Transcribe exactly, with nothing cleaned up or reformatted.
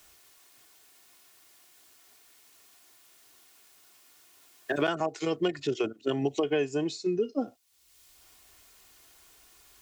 Ya ben hatırlatmak için söyledim. Sen mutlaka izlemişsindir de.